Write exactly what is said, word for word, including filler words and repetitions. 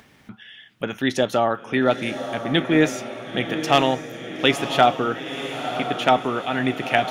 But the three steps are clear out the epinucleus, make the tunnel, place the chopper, keep the chopper underneath the capsule.